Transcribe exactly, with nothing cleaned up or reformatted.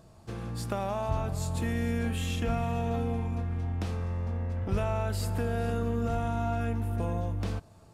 starts to show. Last in line for